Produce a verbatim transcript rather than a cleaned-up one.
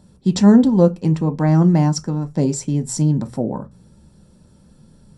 He turned to look into a brown mask of a face he had seen before.